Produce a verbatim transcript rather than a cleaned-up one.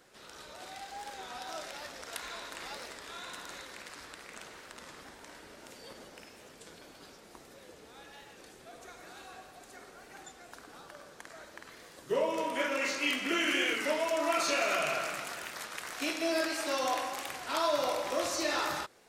Gold medalist in blue for Russia. 金メダリスト、青、ロシア。